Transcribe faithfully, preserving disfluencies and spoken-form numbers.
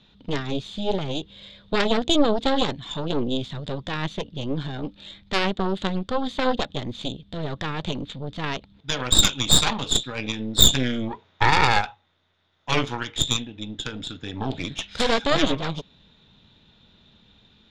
艾斯里話有啲澳洲人好容易受到加息影響，大部分高收入人士都有家庭負債。There are certainly some Australians who are overextended in terms of their mortgage. 佢哋當然有